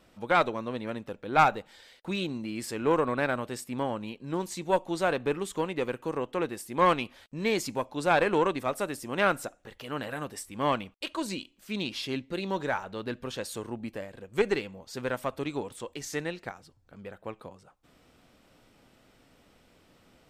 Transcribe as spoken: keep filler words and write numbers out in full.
avvocato quando venivano interpellate. Quindi, se loro non erano testimoni, non si può accusare Berlusconi di aver corrotto le testimoni, né si può accusare loro di falsa testimonianza, perché non erano testimoni. E così finisce il primo grado del processo Ruby-Ter. Vedremo se verrà fatto ricorso e se nel caso cambierà qualcosa.